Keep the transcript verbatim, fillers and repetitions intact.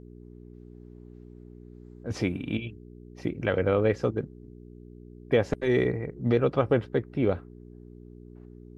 Sí, y- sí, la verdad eso te, te hace ver otra perspectiva.